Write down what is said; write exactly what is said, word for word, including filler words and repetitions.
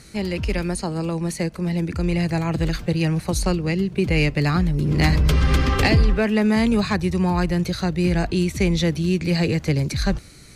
مشاهدينا الكرام، اسعد الله مساءكم، اهلا بكم الى هذا العرض الاخباري المفصل، والبدايه بالعناوين. البرلمان يحدد موعد انتخاب رئيس جديد لهيئه الانتخابات.